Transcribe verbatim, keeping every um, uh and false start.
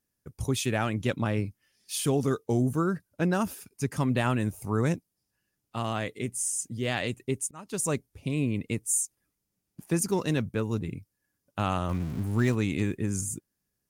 push it out and get my shoulder over enough to come down and through it. Uh, it's yeah, it, it's not just like pain; it's physical inability. Um, really is, is